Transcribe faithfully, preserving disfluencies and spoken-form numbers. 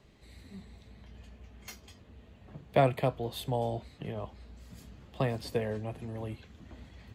Found a couple of small, you know, plants there. Nothing really